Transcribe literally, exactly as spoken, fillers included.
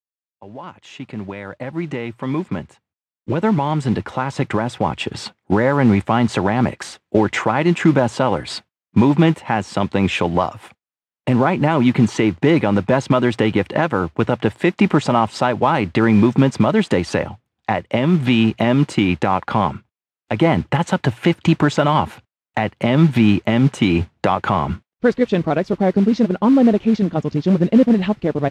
A watch she can wear every day for movement. Whether mom's into classic dress watches, rare and refined ceramics, or tried and true bestsellers, Movement has something she'll love. And right now you can save big on the best Mother's Day gift ever with up to fifty percent off site-wide during Movement's Mother's Day sale at M V M T dot com. Again, that's up to fifty percent off at M V M T dot com. Prescription products require completion of an online medication consultation with an independent healthcare provider.